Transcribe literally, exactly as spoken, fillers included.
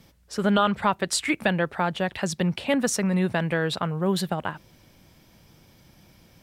So the nonprofit Street Vendor Project has been canvassing the new vendors on Roosevelt Avenue.